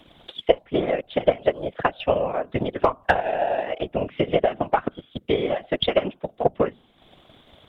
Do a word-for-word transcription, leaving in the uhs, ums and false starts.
qui s'appelait Challenge Administration deux mille vingt. Euh, et donc, ces élèves ont participé à ce challenge pour proposer